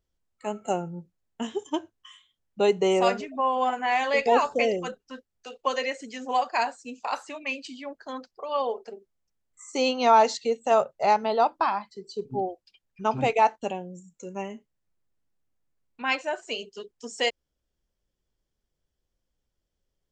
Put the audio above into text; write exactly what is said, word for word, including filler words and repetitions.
cantando. Só Doideira, né? de boa, né? É E legal, porque tu, você? tu, tu poderia se deslocar assim facilmente de um canto pro outro. Sim, eu acho que isso é, é a melhor parte, tipo, não pegar trânsito, né? Mas assim, tu, tu